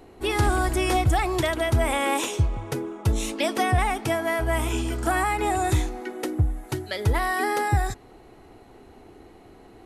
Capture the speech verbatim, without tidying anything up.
Beauty twende bebe, nipeleke bebe, kwani my love.